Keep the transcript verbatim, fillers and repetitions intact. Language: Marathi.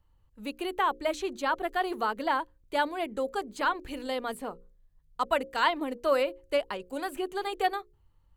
विक्रेता आपल्याशी ज्या प्रकारे वागला त्यामुळे डोकं जाम फिरलंय माझं. आपण काय म्हणतोय ते ऐकूनच घेतलं नाही त्यानं.